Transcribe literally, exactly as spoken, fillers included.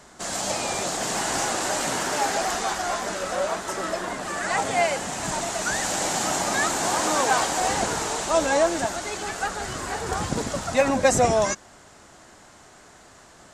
Tienen un peso.